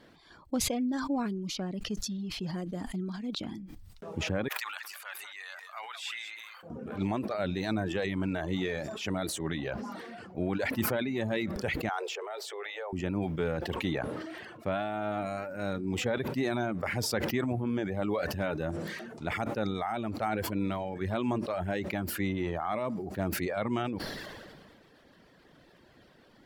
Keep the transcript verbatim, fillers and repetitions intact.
وسألناه عن مشاركته في هذا المهرجان. مشاركتي والاحتفالية أول شيء المنطقة اللي أنا جاي منها هي شمال سوريا، والاحتفالية هاي بتحكي عن شمال سوريا وجنوب تركيا، فمشاركتي أنا بحسها كتير مهمة بهالوقت هذا لحتى العالم تعرف إنه بهالمنطقة هاي كان في عرب وكان في أرمن.